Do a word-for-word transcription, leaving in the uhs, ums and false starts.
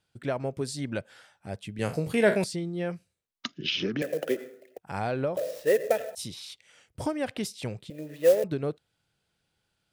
plus clairement possible. As-tu bien compris la consigne? J'ai bien compris. Alors, c'est parti. Première question qui nous vient de notre